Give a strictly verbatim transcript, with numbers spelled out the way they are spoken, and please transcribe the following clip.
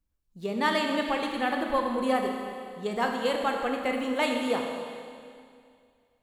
என்னால இனிமே பள்ளிக்கு நடந்து போக முடியாது. ஏதாவது ஏற்பாடு பண்ணி தருவீங்களா இல்லையா?